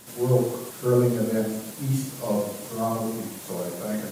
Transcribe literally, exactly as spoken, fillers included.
World Curling event east of Toronto. So I thank